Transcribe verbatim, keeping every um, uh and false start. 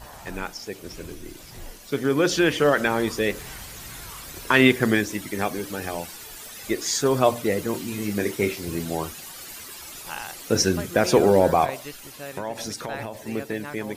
and not sickness and disease. So if you're listening to the show right now and you say, I need to come in and see if you can help me with my health, get so healthy I don't need any medications anymore. Uh, Listen, like that's what we're all about. Our office is called Health from Within Family